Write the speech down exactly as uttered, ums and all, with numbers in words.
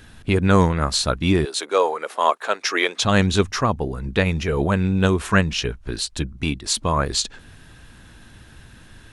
He had known Assad years ago in a far country in times of trouble and danger when no friendship is to be despised.